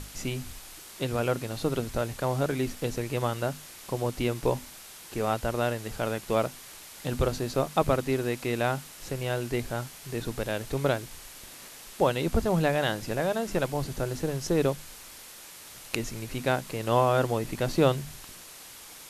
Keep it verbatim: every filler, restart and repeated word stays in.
¿sí? El valor que nosotros establezcamos de release es el que manda como tiempo que va a tardar en dejar de actuar el proceso a partir de que la señal deja de superar este umbral. Bueno, y después tenemos la ganancia. La ganancia la podemos establecer en cero, que significa que no va a haber modificación